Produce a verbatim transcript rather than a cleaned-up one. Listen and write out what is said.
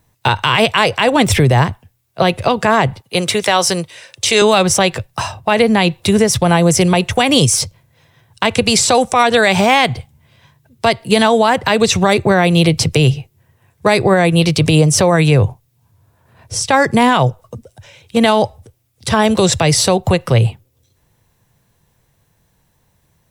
Uh, I, I I went through that. Like, oh God, in two thousand two, I was like, oh, why didn't I do this when I was in my twenties? I could be so farther ahead. But you know what? I was right where I needed to be. Right where I needed to be, and so are you. Start now. You know, time goes by so quickly.